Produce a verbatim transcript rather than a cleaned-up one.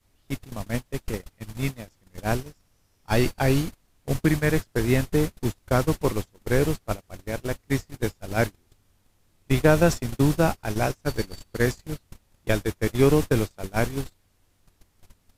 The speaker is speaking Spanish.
legítimamente que en líneas generales hay ahí un primer expediente buscado por los obreros para paliar la crisis de salarios, ligada sin duda al alza de los precios y al deterioro de los salarios